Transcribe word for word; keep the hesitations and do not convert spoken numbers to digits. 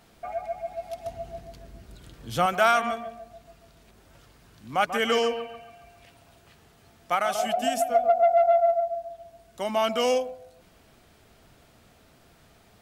Gendarmes, matelots, parachutistes, commandos,